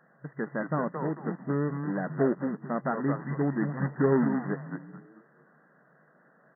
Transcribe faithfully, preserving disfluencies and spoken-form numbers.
Parce que ça sent entre autres sur la peau, sans parler plutôt de glucose.